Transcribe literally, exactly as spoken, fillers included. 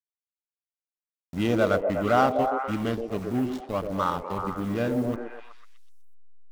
Vi era raffigurato l'immenso busto armato di Guglielmo